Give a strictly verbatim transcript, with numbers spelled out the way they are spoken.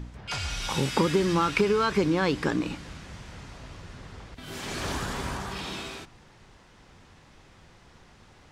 ここで負けるわけにはいかねえ。